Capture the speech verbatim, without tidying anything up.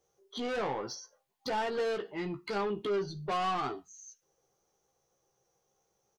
Chaos, Tyler encounters Barnes.